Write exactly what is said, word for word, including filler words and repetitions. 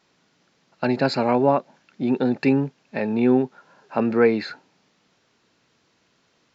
Anita Sarawak Ying E Ding and Neil Humphreys